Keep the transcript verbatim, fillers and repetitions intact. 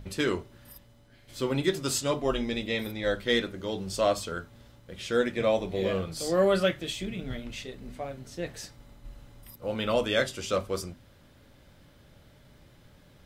too. So when you get to the snowboarding minigame in the arcade at the Golden Saucer, make sure to get all the balloons. Yeah. So where was like the shooting range shit in five and six? Well, I mean, all the extra stuff wasn't